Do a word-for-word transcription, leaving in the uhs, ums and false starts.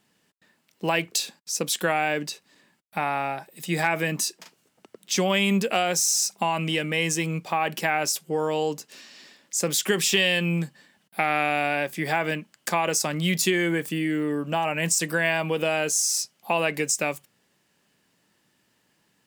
liked, subscribed. Uh, if you haven't joined us on the amazing podcast world, subscription. Uh, if you haven't caught us on YouTube, if you're not on Instagram with us, all that good stuff.